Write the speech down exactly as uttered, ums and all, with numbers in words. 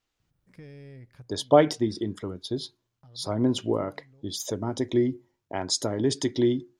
Despite these influences, Simon's work is thematically and stylistically